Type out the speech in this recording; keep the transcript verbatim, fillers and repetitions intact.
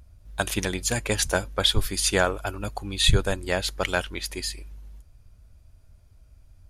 En finalitzar aquesta, va ser oficial en una comissió d'enllaç per l'armistici.